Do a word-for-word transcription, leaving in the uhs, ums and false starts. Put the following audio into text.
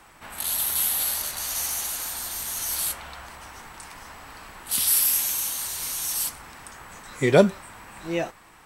You done? Yeah.